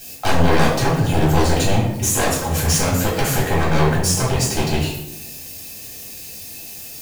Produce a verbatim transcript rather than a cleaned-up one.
An der Temple University ist er als Professor für African American Studies tätig.